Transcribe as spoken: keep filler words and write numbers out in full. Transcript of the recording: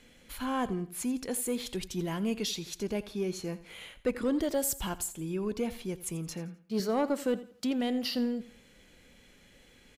Faden zieht es sich durch die lange Geschichte der Kirche, begründet es Papst Leo der vierzehnte. Die Sorge für die Menschen,